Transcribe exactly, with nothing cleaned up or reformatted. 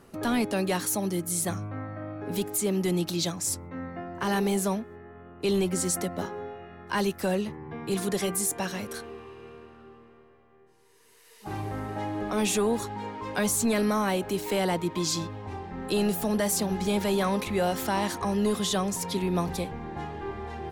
Tan est un garçon de dix ans, victime de négligence. À la maison, il n'existe pas. À l'école, il voudrait disparaître. Un jour, un signalement a été fait à la D P J et une fondation bienveillante lui a offert en urgence ce qui lui manquait.